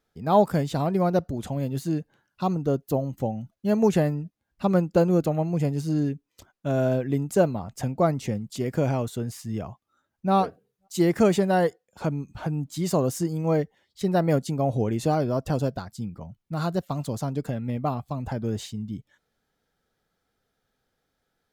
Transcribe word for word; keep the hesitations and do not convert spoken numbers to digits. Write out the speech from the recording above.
然后我可能想要另外再补充一点，就是他们的中锋，因为目前他们登陆的中锋目前就是呃林振嘛、陈冠全、杰克还有孙思尧。那杰克现在很很棘手的是，因为现在没有进攻火力，所以他有时候要跳出来打进攻，那他在防守上就可能没办法放太多的心力。